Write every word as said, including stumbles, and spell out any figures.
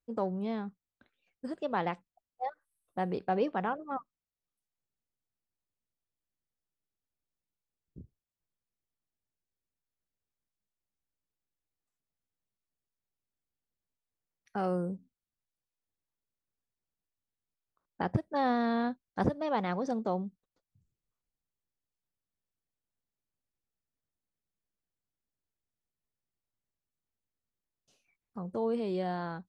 Tùng nha. Tôi thích cái bài Lạc Quên á. bà bị bà biết bài đó đúng không? Ừ. bà thích ờ, bà thích mấy bài nào của Sơn Tùng? Còn tôi thì ờ,